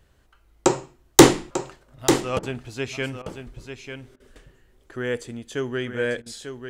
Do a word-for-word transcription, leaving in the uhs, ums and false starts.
That's those in position. That's those in position. Creating your two rebates. Creating your two